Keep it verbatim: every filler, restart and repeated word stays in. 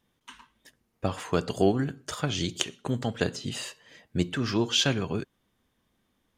Parfois drôle, tragique, contemplatif, mais toujours chaleureux.